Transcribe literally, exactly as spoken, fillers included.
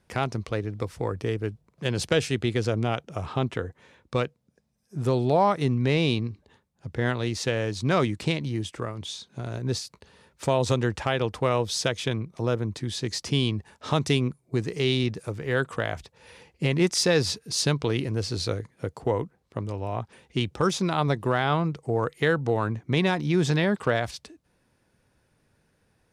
contemplated before, David, and especially because I'm not a hunter. But the law in Maine apparently says, no, you can't use drones. Uh, and this falls under Title twelve, Section eleven two sixteen, hunting with aid of aircraft. And it says simply, and this is a, a quote from the law, a person on the ground or airborne may not use an aircraft